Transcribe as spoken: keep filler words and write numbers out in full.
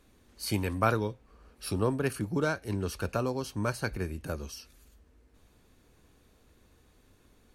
Sin embargo, su nombre figura en los catálogos más acreditados.